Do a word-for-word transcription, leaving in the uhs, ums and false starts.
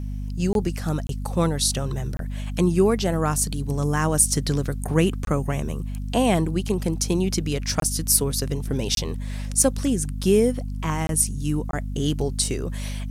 You will become a Cornerstone member, and your generosity will allow us to deliver great programming, and we can continue to be a trusted source of information. So please give as you are able to.